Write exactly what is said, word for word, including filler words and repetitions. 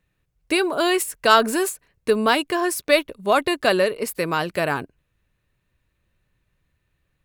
تِم ٲسۍ کاغذس تہٕ مایکاہس پٮ۪ٹھ واٹر کلر استعمال کران۔